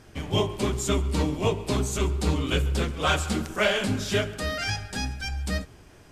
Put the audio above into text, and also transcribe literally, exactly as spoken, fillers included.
Whoop-woot-suku, whoop-woot-suku, lift a glass to friendship.